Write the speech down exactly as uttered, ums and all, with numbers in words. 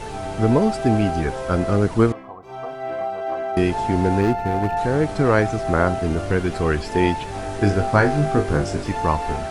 The most immediate and unequivocal expression of the human nature which characterizes man in the predatory stage is the fighting propensity proper.